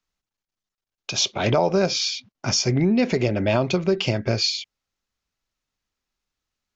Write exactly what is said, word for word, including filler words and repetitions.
Despite all this, a significant amount of the campus